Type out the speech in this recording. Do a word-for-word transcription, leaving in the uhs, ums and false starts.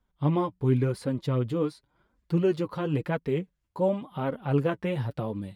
ᱟᱢᱟᱜ ᱯᱳᱭᱞᱳ ᱥᱟᱧᱪᱟᱣ ᱡᱚᱥ ᱛᱩᱞᱟᱹᱡᱚᱠᱷᱟ ᱞᱮᱠᱟᱛᱮ ᱠᱚᱢ ᱟᱨ ᱟᱞᱜᱟᱛᱮ ᱦᱟᱛᱟᱣ ᱢᱮ ᱾